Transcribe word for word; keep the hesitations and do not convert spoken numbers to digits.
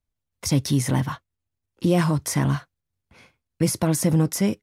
Třetí zleva. Jeho cela. Vyspal se v noci